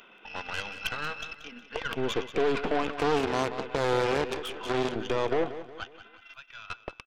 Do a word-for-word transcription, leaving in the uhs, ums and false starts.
on my own terms. Here's a three point three Mark the Electrics reading double.